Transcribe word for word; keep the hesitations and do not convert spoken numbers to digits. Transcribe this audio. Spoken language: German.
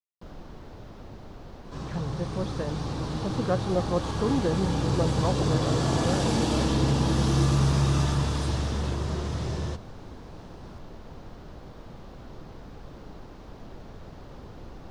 Kann ich mir vorstellen. Hast du gerade schon das Wort Stunde? Man braucht das alles.